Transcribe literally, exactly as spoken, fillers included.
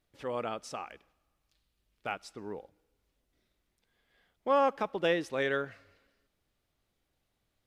throw it outside. That's the rule. Well, a couple days later,